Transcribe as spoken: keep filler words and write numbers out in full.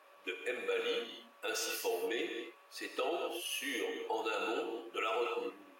de Mbali, ainsi formé, s'étend sur en amont de la retenue.